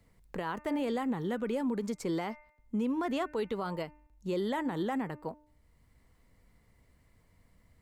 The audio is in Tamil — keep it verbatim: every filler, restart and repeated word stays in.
பிரார்த்தனை எல்லாம் நல்லபடியா முடிஞ்சிச்சுல்ல? நிம்மதியா போயிட்டு வாங்க, எல்லாம் நல்லா நடக்கும்.